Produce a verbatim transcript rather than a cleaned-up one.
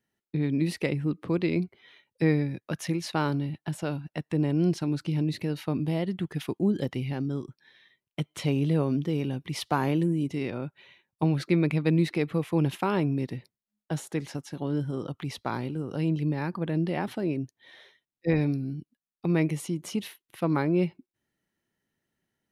øh, nysgerrighed på det, ikke? Øh, og tilsvarende, altså at den anden så måske har nysgerrighed for, hvad er det du kan få ud af det her med at tale om det, eller blive spejlet i det, og, og måske man kan være nysgerrig på at få en erfaring med det, at stille sig til rådighed og blive spejlet, og egentlig mærke, hvordan det er for en. Øhm, og man kan sige tit for mange